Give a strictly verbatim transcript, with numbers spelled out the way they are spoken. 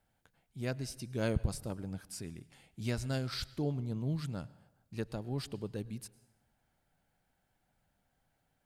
Я достигаю поставленных целей. Я знаю, что мне нужно для того, чтобы добиться